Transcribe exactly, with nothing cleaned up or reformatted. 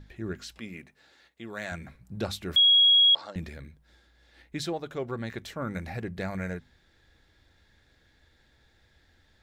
Pyrrhic speed. He ran, Duster behind him. He saw the Cobra make a turn and headed down in a